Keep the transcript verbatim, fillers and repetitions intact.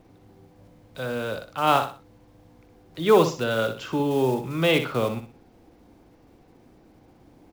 uh, are used to make